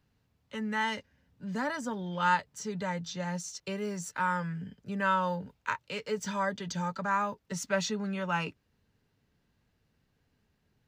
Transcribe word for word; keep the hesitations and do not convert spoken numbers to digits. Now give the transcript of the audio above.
And that that is a lot to digest. It is, um, you know, it, it's hard to talk about, especially when you're like